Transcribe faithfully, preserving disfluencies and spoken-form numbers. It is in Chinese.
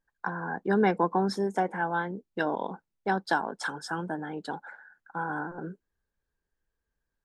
啊、呃有美国公司在台湾有要找厂商的那一种，啊、